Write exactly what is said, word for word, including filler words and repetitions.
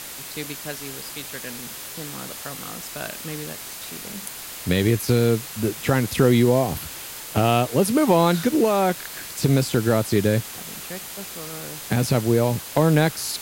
too because he was featured in, in one of the promos, but maybe that's cheating. Maybe it's uh, the, trying to throw you off. Uh, let's move on. Good luck to Mister Graziadei. As have we all. Our next